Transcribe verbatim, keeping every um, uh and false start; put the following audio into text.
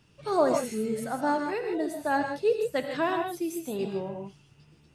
Policies of our Prime Minister keeps the currency stable.